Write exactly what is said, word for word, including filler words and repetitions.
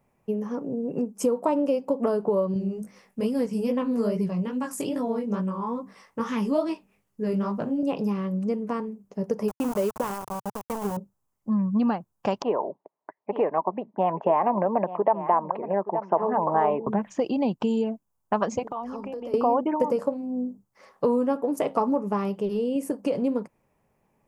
Thì nó- chiếu quanh cái cuộc đời của mấy người thì như năm người thì phải năm bác sĩ thôi, mà nó nó hài hước ấy, rồi nó vẫn nhẹ nhàng nhân văn, và tôi thấy phim đấy bà có xem rồi. Ừ, nhưng mà cái kiểu cái kiểu nó có bị nhàm chán không, nếu mà nó cứ đầm đầm kiểu như là cuộc sống hàng ngày của bác sĩ này kia, nó vẫn sẽ có những Không, cái tôi biến thấy cố chứ đúng tôi không? thấy không. Ừ, nó cũng sẽ có một vài cái sự kiện, nhưng mà